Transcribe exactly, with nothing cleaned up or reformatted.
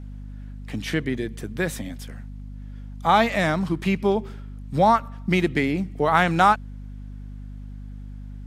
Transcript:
contributed to this answer. I am who people want me to be, or I am not